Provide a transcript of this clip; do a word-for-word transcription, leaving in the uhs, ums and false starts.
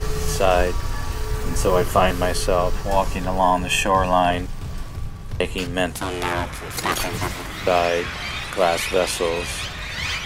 side. And so I find myself walking along the shoreline, taking mental notes of side glass vessels